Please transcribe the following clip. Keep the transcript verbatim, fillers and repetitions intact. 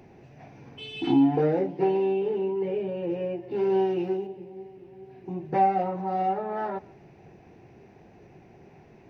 मदीने की बहार